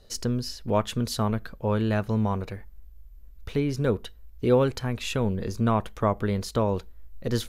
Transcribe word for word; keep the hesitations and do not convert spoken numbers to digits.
Systems Watchman Sonic oil level monitor. Please note, the oil tank shown is not properly installed. It is